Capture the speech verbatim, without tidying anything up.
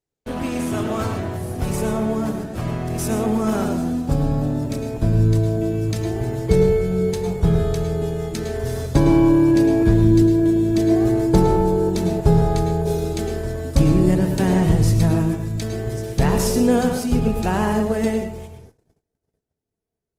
Be someone, be someone, be someone. You got a fast car, it's fast enough so you can fly away.